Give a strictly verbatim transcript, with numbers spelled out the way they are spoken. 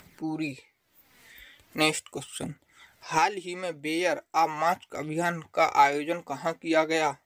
पूरी। Next question, हाल ही में where a mask अभियान का आयोजन कहाँ किया गया?